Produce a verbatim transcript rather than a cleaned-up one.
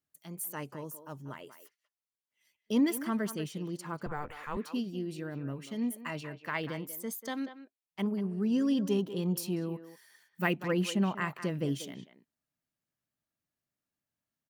and cycles of life. In this conversation, we talk about how to use your emotions as your guidance system, and we really dig into vibrational activation.